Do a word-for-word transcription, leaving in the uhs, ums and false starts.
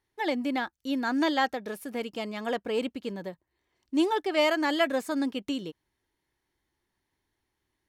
നിങ്ങൾ എന്തിനാ ഈ നന്നല്ലാത്ത ഡ്രസ്സ് ധരിക്കാൻ ഞങ്ങളെ പ്രേരിപ്പിക്കുന്നത്? നിങ്ങൾക്ക് വേറെ നല്ല ഡ്രസ്സൊന്നും കിട്ടിയില്ലേ?